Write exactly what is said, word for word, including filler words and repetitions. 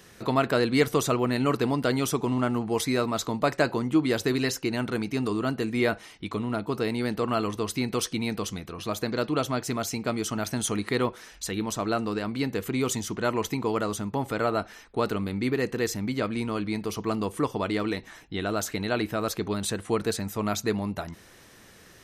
La comarca del Bierzo, salvo en el norte montañoso, con una nubosidad más compacta, con lluvias débiles que irán remitiendo durante el día y con una cota de nieve en torno a los doscientos a quinientos metros. Las temperaturas máximas sin cambios o en ascenso ligero. Seguimos hablando de ambiente frío sin superar los cinco grados en Ponferrada, cuatro en Bembibre, tres en Villablino, el viento soplando flojo variable y heladas generalizadas que pueden ser fuertes en zonas de montaña.